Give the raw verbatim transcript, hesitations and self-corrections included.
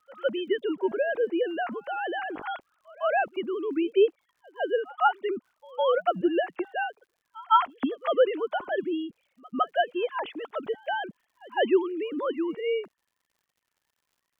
خدیجۃ الکبریٰ رضی اللہ تعالیٰ عنہ اور آپ کی دونوں بیٹی حضرت قاسم اور عبداللہ کے ساتھ آپ کی قبر مطہر بھی مکہ کی حشم قبرستان حجون میں موجود ہے۔